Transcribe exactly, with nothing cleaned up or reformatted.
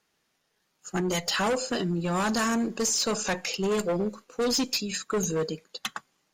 Von der Taufe im Jordan bis zur Verklärung positiv gewürdigt.